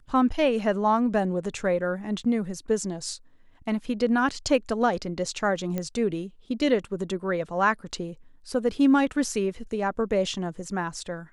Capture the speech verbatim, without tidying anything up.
Pompey had long been with the traitor and knew his business, and if he did not take delight in discharging his duty, he did it with a degree of alacrity, so that he might receive the approbation of his master.